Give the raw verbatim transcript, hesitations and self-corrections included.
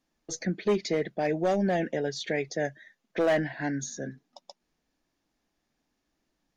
was completed by well-known illustrator Glen Hanson.